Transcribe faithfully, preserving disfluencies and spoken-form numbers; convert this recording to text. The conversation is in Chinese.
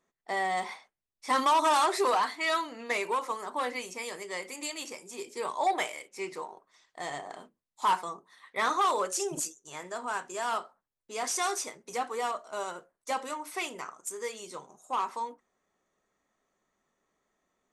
呃，像猫和老鼠啊这种美国风的，或者是以前有那个《丁丁历险记》这种欧美这种呃画风。然后我近几年的话，比较比较消遣，比较不要呃比较不用费脑子的一种画风。